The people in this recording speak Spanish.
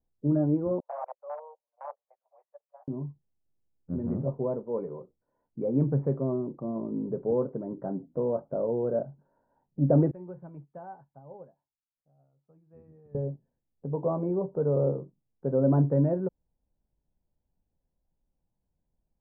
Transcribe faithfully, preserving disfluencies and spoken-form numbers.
Un amigo ¿no? me invitó a jugar voleibol. Y ahí empecé con, con deporte, me encantó hasta ahora. Y también tengo esa amistad hasta ahora. O sea, soy de, de pocos amigos, pero, pero de mantenerlo